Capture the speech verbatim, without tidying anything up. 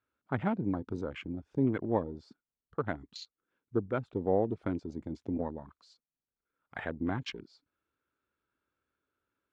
I had in my possession a thing that was, perhaps, the best of all defenses against the Morlocks. I had matches.